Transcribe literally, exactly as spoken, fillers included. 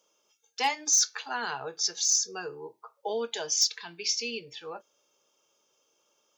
Dense clouds of smoke or dust can be seen through a